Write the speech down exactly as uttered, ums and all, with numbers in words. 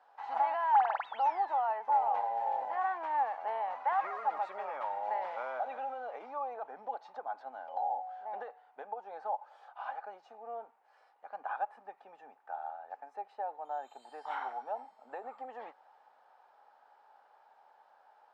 제가 너무 좋아해서 그 사랑을 네, 빼앗는 것 같아요. 네. 네. 아니 그러면 에이오에이가 멤버가 진짜 많잖아요. 네. 근데 멤버 중에서 아 약간 이 친구는 약간 나 같은 느낌이 좀 있다. 약간 섹시하거나 이렇게 무대 서는 거 보면 내 느낌이 좀 있다.